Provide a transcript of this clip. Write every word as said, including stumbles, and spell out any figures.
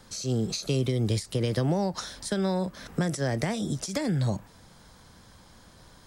信しているんですけれども、そのまずはだいいちだんの